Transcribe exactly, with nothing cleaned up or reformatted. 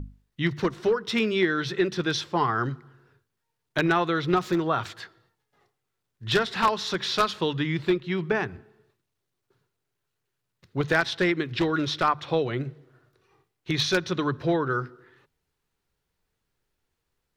You've put fourteen years into this farm, and now there's nothing left. Just how successful do you think you've been? With that statement, Jordan stopped hoeing. He said to the reporter,